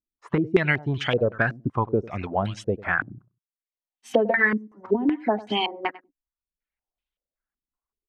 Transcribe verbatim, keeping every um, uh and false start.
Stacy and her team try their best to focus on the ones they can. So there's one person